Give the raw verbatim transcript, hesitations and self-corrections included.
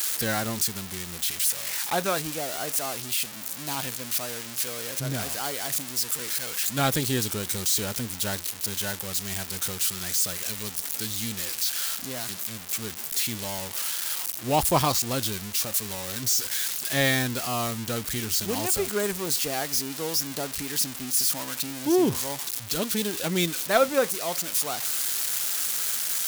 there, I don't see them beating the Chiefs though. I thought he got. I thought he should not have been fired in Philly. I thought. No. I, I think he's a great coach. No, I think he is a great coach too. I think the Jag the Jaguars may have their coach for the next like ever the unit. Yeah. With T-Law, Waffle House legend Trevor Lawrence, and um, Doug Peterson. Wouldn't also. It be great if it was Jags Eagles and Doug Peterson beats his former team in the Ooh, Super Bowl? Doug Peterson. I mean, that would be like the ultimate flex.